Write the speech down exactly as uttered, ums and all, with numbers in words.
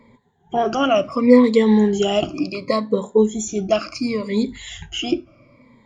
Pendant la Première Guerre mondiale, il est d'abord officier d'artillerie, puis